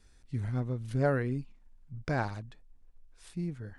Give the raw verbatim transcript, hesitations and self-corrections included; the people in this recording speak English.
You have a very bad fever.